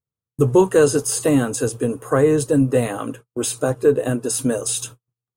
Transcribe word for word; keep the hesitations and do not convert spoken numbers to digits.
The book as it stands has been praised and damned, respected and dismissed.